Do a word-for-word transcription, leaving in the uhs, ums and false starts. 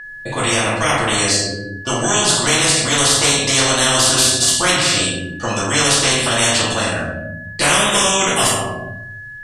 Equity on a property is the world's greatest real estate deal analysis spreadsheet from the Real Estate Financial Planner. Download a